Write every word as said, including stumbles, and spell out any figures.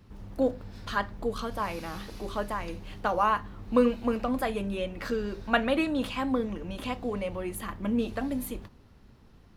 กูพัดกูเข้าใจนะกูเข้าใจแต่ว่ามึงมึงต้องใจเย็นๆคือมันไม่ได้มีแค่มึงหรือมีแค่กูในบริษัทมันมีตั้งเป็นสิบ